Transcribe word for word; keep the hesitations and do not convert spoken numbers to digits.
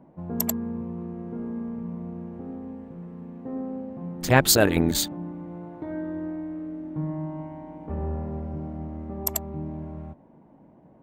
Tap settings.